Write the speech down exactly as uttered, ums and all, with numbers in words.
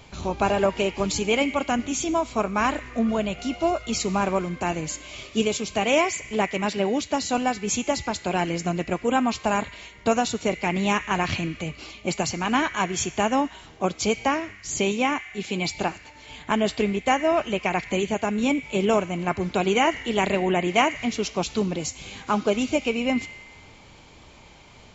Para lo que considera importantísimo formar un buen equipo y sumar voluntades. Y de sus tareas, la que más le gusta son las visitas pastorales, donde procura mostrar toda su cercanía a la gente. Esta semana ha visitado Orxeta, Sella y Finestrat. A nuestro invitado le caracteriza también el orden, la puntualidad y la regularidad en sus costumbres, aunque dice que viven